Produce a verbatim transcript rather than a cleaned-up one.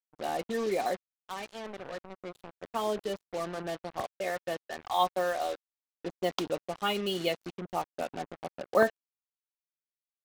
uh, here we are. I am an organizational psychologist, former mental health therapist, and author of this nifty book behind me, Yes, You Can Talk About Mental Health at Work.